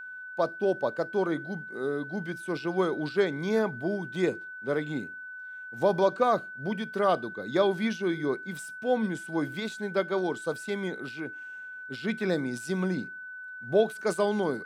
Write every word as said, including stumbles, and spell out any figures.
потопа, который губит все живое, уже не будет, дорогие. В облаках будет радуга, я увижу ее и вспомню свой вечный договор со всеми жителями земли. Бог сказал Ною: